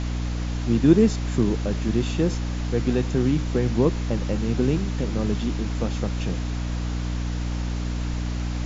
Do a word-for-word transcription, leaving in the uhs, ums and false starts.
We do this through a judicious regulatory framework and enabling technology infrastructure.